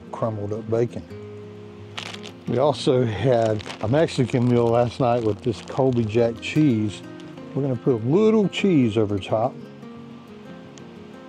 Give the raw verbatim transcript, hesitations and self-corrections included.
crumbled up bacon. We also had a Mexican meal last night with this Colby Jack cheese. We're gonna put a little cheese over top.